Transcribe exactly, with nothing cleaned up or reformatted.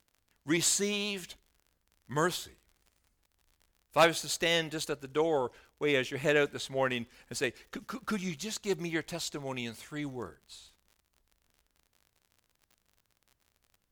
received mercy. If I was to stand just at the doorway as you head out this morning and say, could, could, could you just give me your testimony in three words?